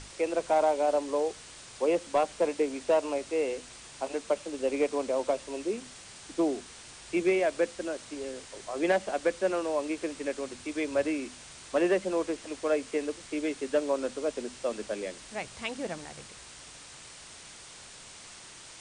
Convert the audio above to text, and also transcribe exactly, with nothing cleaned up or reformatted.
కేంద్ర కారాగారంలో వైఎస్ భాస్కర్ రెడ్డి విచారణ అయితే హండ్రెడ్ పర్సెంట్ జరిగేటువంటి అవకాశం ఉంది. ఇటు సిబిఐ అభ్యర్థన అవినాష్ అభ్యర్థనను అంగీకరించినటువంటి సిబిఐ మరి మలి దశ నోటీసులు కూడా ఇచ్చేందుకు సిబిఐ సిద్ధంగా ఉన్నట్టుగా తెలుస్తోంది. Kalyani. Right, thank you Ramanareddy.